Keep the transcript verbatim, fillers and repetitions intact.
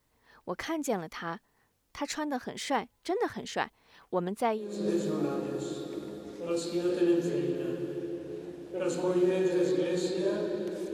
我看见了他，他穿得很帅，真的很帅。我们在一起。